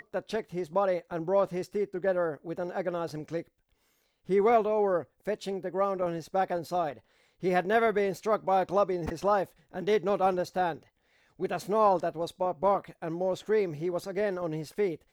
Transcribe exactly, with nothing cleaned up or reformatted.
that checked his body and brought his teeth together with an agonizing click. He whirled over, fetching the ground on his back and side. He had never been struck by a club in his life and did not understand. With a snarl that was part bark and more scream, he was again on his feet,